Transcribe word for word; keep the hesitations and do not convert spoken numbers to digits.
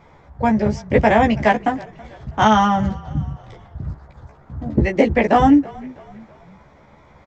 cuando preparaba mi carta um, de, del perdón,